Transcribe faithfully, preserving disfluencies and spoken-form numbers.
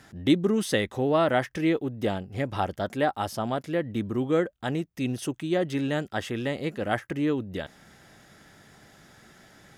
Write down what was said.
डिब्रू सैखोवा राश्ट्रीय उद्यान हें भारतांतल्या आसामांतल्या डिब्रुगढ आनी तिनसुकिया जिल्ह्यांत आशिल्लें एक राश्ट्रीय उद्यान.